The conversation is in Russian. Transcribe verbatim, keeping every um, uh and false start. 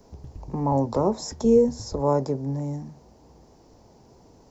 молдавские свадебные